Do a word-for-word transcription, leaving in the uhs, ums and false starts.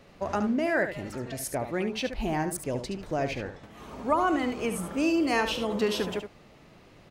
Americans are discovering Japan's guilty pleasure. Ramen is the national dish of Japan.